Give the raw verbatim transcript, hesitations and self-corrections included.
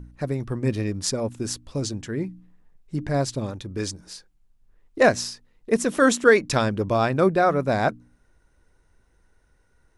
Having permitted himself this pleasantry, he passed on to business. "Yes, it's a first-rate time to buy, no doubt of that."